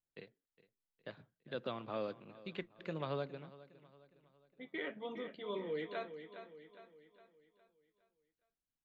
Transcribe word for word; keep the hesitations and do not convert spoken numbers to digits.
Yeah, এটা তো আমার ভালো লাগবে না। ক্রিকেট কেন ভালো লাগবে না? ক্রিকেট বন্ধু কি বলবো, এটা তো